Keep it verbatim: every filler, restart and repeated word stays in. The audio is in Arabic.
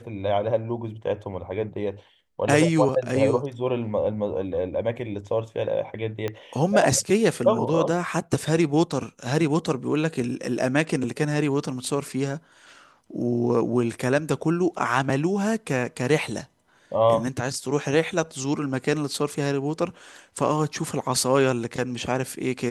اللي عليها اللوجوز بتاعتهم والحاجات ديت، ولا ده ايوه، واحد ايوه. هيروح يزور الم... الم... ال- الاماكن اللي اتصورت فيها الحاجات ديت. هم اذكياء في الموضوع اه. ده، حتى في هاري بوتر. هاري بوتر بيقول لك ال... الاماكن اللي كان هاري بوتر متصور فيها و... والكلام ده كله عملوها ك... كرحلة. ان اه. انت عايز تروح رحلة تزور المكان اللي اتصور فيه هاري بوتر، فاه تشوف العصاية اللي كان مش عارف ايه